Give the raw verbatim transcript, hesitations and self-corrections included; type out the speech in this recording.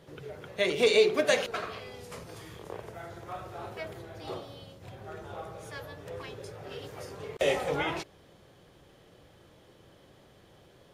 Hey, hey, hey, put that... fifty-seven point eight. Hey, can we...